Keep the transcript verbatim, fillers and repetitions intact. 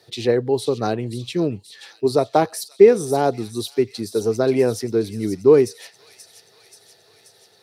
Jair Bolsonaro em vinte e um. Os ataques pesados dos petistas às alianças em dois mil e dois